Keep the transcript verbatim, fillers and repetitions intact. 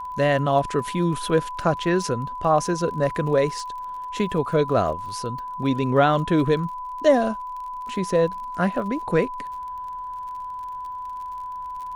Then, after a few swift touches and passes at neck and waist, she took her gloves, and, wheeling round to him, "There," she said, "I have been quick."